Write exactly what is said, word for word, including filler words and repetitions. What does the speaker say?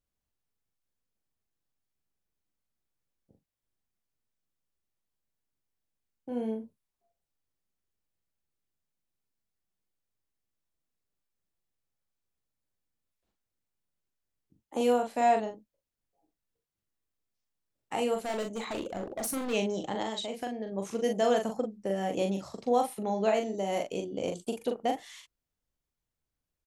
امم. ايوه فعلا. ايوه فعلا دي حقيقة، واصلا يعني انا شايفة ان المفروض الدولة تاخد آه، يعني خطوة في موضوع ال- ال- التيك توك ده.